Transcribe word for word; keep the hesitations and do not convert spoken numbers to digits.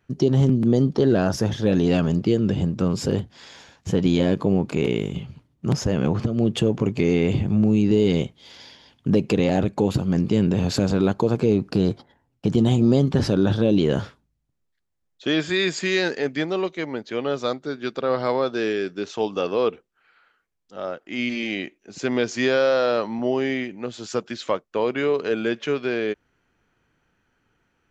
tienes en mente la haces realidad, ¿me entiendes? Entonces sería como que, no sé, me gusta mucho porque es muy de, de crear cosas, ¿me entiendes? O sea, hacer las cosas que, que, que tienes en mente, hacerlas realidad. Sí, sí, sí, en- entiendo lo que mencionas. Antes yo trabajaba de, de soldador, ah, y se me hacía muy, no sé, satisfactorio el hecho de